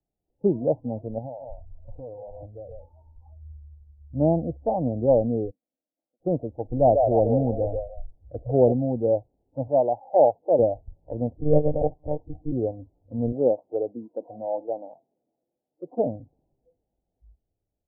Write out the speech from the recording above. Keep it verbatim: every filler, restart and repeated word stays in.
fyra som man kunde ha förvarande. Men i Spanien, det är nu finns ett populärt hårmode. Ett hårmode som för alla hatare av den flera åtta-kulturen och nervöst börjar bita på naglarna. Så tänk,